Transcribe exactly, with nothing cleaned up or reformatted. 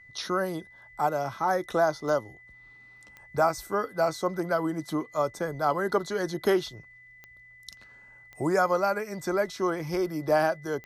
trained at a high class level. That's for, that's something that we need to attend. Now, when it comes to education, we have a lot of intellectuals in Haiti that have the